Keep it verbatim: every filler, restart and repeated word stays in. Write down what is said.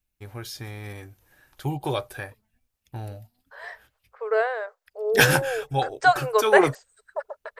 훨씬 좋을 것 같아. 어. 그래. 오, 뭐 극적인 건데? 극적으로